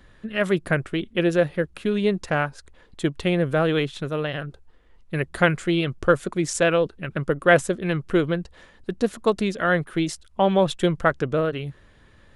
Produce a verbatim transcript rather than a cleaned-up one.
In every country, it is a Herculean task to obtain a valuation of the land. In a country imperfectly settled and progressive in improvement, the difficulties are increased almost to impracticability.